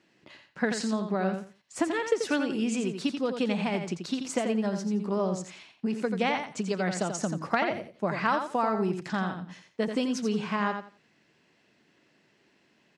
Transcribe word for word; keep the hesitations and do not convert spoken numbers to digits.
personal growth, sometimes it's really easy to keep looking ahead, to keep setting those new goals. We forget to give ourselves some credit for how far we've come, the things we have